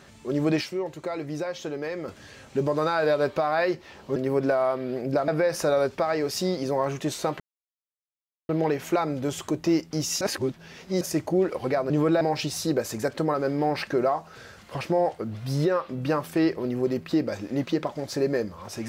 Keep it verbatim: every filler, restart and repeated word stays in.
Au niveau des cheveux, en tout cas, le visage, c'est le même. Le bandana a l'air d'être pareil. Au niveau de la, de la veste, ça a l'air d'être pareil aussi. Ils ont rajouté simplement les flammes de ce côté ici. C'est cool. Regarde, au niveau de la manche ici, bah, c'est exactement la même manche que là. Franchement, bien, bien fait. Au niveau des pieds, bah, les pieds, par contre, c'est les mêmes. Hein. C'est